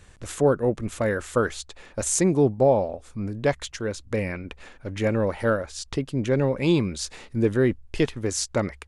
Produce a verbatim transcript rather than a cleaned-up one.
The fort opened fire first, a single ball from the dexterous band of General Harris taking General Ames in the very pit of his stomach,